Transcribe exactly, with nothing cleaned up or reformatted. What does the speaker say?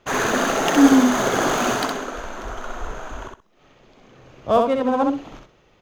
Oke teman-teman,